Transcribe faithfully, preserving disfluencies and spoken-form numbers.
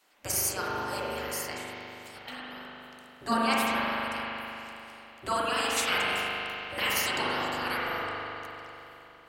بسیار مهمی هستش. دنیا چی میگه؟ دنیای شریر، نفس گناهکارم